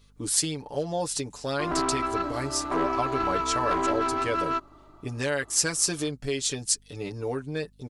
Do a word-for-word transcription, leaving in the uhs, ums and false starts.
who seem almost inclined to take the bicycle out of my charge altogether. In their excessive impatience and inordinate